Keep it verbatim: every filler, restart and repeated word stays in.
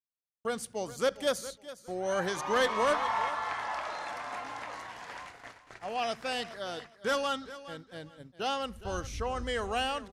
Principal Zipkis for his great work. I want to thank uh, Dylan and, and, and John for showing me around.